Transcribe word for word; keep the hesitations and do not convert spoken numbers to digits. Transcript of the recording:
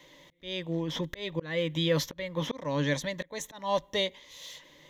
Pegu- su Pegula e di Ostapenko su Rogers, mentre questa notte